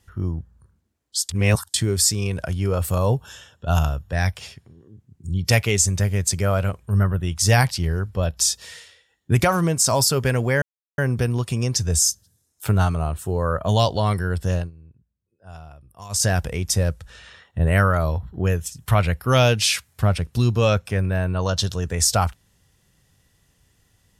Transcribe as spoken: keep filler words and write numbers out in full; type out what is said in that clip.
who may look to have seen a U F O uh, back decades and decades ago. I don't remember the exact year, but the government's also been aware and been looking into this phenomenon for a lot longer than uh, OSAP, A T I P, and Arrow with Project Grudge, Project Blue Book, and then allegedly they stopped